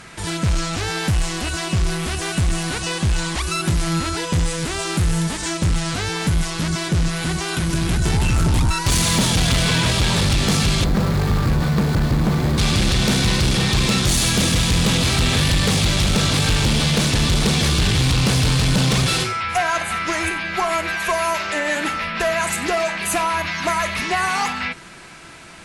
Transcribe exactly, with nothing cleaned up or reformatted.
Everyone falling, there's no time like now.